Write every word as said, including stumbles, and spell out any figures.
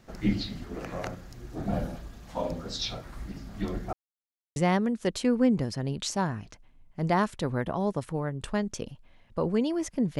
Examined the two windows on each side, and afterward all the four and twenty, but when he was convinced